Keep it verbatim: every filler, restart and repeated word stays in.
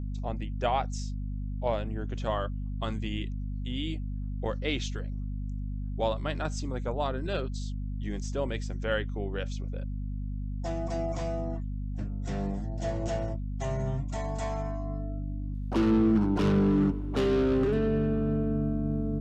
on the dots on your guitar on the E or A string. While it might not seem like a lot of notes, you can still make some very cool riffs with it.